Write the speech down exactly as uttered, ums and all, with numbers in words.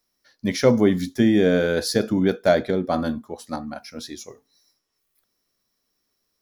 Nick Chubb va éviter euh, sept ou huit tackles pendant une course dans le match, là, c'est sûr.